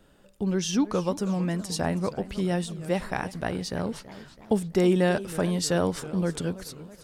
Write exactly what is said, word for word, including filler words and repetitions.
onderzoeken wat de momenten zijn waarop je juist weggaat bij jezelf of delen van jezelf onderdrukt